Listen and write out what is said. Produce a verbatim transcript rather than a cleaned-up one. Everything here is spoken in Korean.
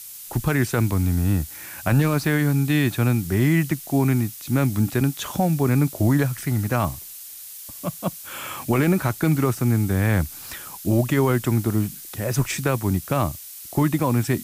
구팔일삼 번님이 안녕하세요 현디. 저는 매일 듣고는 있지만 문자는 처음 보내는 고일 학생입니다. 원래는 가끔 들었었는데 오 개월 정도를 계속 쉬다 보니까 골디가 어느새